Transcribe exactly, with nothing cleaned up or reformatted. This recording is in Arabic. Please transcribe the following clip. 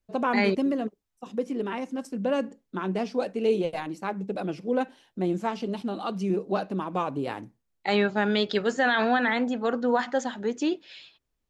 طبعا بيتم ايوه. لما صاحبتي اللي معايا في نفس البلد ما عندهاش وقت ليا، يعني ساعات بتبقى مشغولة، ما ينفعش ان احنا نقضي وقت مع بعض يعني. ايوه فهماكي. بصي انا عموما عندي برضو واحده صاحبتي،